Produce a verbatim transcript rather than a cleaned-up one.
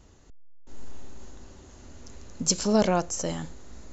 дефлорация